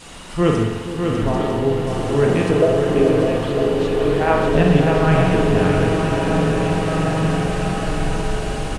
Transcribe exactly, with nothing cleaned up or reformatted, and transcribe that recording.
Further, further, or a little, have any kind of